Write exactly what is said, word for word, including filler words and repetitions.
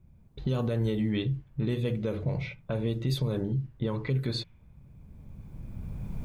Pierre-Daniel Huet, l'évêque d'Avranches, avait été son ami, et en quelque sorte